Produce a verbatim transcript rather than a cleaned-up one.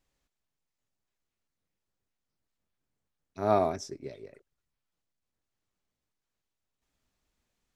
Oh, I see. Yeah, yeah.